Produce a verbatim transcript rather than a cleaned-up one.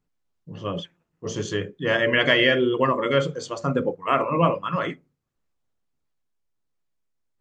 Ostras, pues sí, sí. Ya, eh, mira que ahí el, bueno, creo que es, es bastante popular, ¿no? El balonmano ahí.